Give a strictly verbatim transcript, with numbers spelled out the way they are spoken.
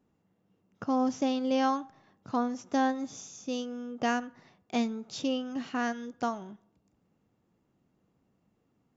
Koh Seng Leong Constance Singam and Chin Harn Tong